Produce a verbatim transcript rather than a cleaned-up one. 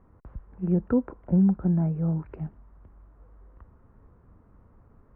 ютуб умка на елке